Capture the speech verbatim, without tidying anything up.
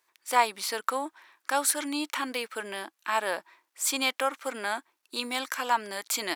जाय बिसोरखौ गावसोरनि थान्दैफोरनो आरो सिनेटरफोरनो इमेल खालामनो थिनो।